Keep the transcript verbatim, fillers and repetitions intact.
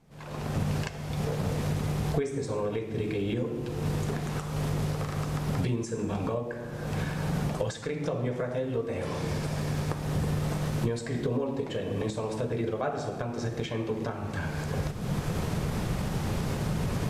Queste sono le lettere che io, Vincent van Gogh, ho scritto a mio fratello Teo. Ne ho scritto molte, cioè ne sono state ritrovate soltanto settecentottanta.